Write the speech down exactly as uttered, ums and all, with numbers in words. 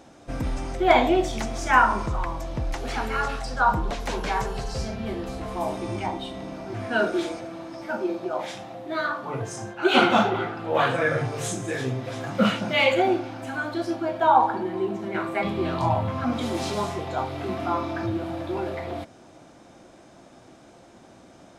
对啊，因为其实像呃，我想大家都知道，很多作家就是失恋的时候，灵感学会特别特别有。那我也是，我晚上有很多时间灵感。对，所以常常就是会到可能凌晨两三点哦，他们就很希望可以找个地方，可能有很多人可以。